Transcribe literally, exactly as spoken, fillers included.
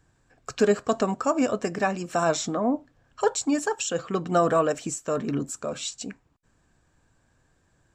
których potomkowie odegrali ważną, choć nie zawsze chlubną rolę w historii ludzkości.